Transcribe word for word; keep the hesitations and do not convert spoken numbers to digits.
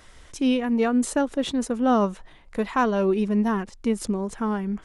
And the unselfishness of love could hallow even that dismal time.